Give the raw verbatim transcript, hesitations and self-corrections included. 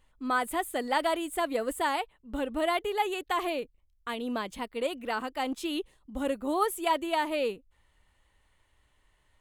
माझा सल्लागारीचा व्यवसाय भरभराटीला येत आहे आणि माझ्याकडे ग्राहकांची भरघोस यादी आहे.